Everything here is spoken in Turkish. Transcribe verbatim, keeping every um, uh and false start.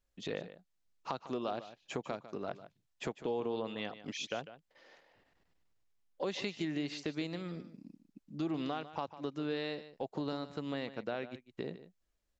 Bence haklılar, çok haklılar. Çok doğru olanı yapmışlar. O şekilde işte benim durumlar patladı ve okuldan atılmaya kadar gitti.